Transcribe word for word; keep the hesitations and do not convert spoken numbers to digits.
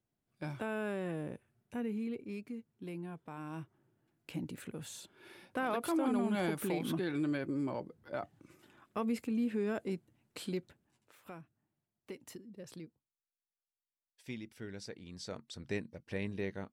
ja. der, der er det hele ikke længere bare candyfloss. Der, der kommer nogle, nogle af problemer. Forskellene med dem op. Ja. Og vi skal lige høre et klip fra den tid i deres liv. Philip føler sig ensom som den, der planlægger